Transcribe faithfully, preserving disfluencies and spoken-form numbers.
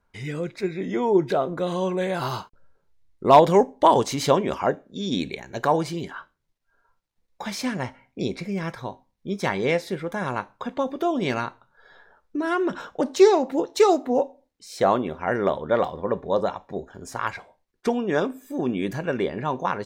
哎呦，这是又长高了呀！老头抱起小女孩，一脸的高兴呀。快下来，你这个丫头，你贾爷爷岁数大了，快抱不动你了。妈妈，我就不就不。小女孩搂着老头的脖子啊，不肯撒手。中年妇女她的脸上挂着